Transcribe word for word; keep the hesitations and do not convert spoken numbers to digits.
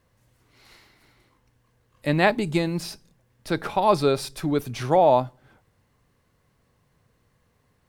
And that begins to cause us to withdraw